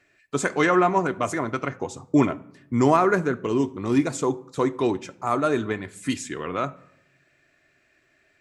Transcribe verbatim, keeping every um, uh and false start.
Entonces, hoy hablamos de básicamente tres cosas. Una, no hables del producto, no digas soy, soy coach, habla del beneficio, ¿verdad?